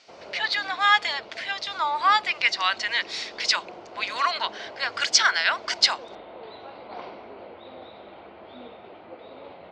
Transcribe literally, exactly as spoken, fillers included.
표준화된 표준화된 게 저한테는 그죠? 뭐 요런 거 그냥 그렇지 않아요? 그쵸?